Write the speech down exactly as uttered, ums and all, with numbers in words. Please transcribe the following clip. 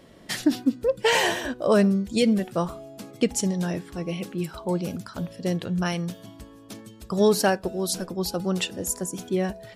Und jeden Mittwoch gibt es hier eine neue Folge Happy, Holy and Confident. Und mein großer, großer, großer Wunsch ist, dass ich dir